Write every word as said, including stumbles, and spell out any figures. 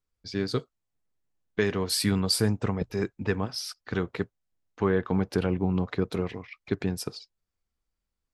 sí, eso. Pero si uno se entromete de más, creo que puede cometer alguno que otro error. ¿Qué piensas?